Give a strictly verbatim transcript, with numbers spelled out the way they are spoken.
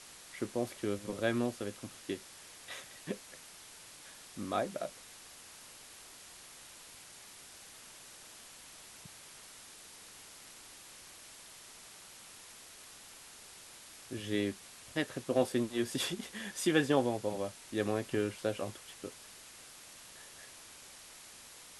Je pense que vraiment ça va être compliqué. My bad. J'ai très très peu renseigné aussi. Si, vas-y, on va, on va, on va. Il y a moyen que je sache un tout petit peu.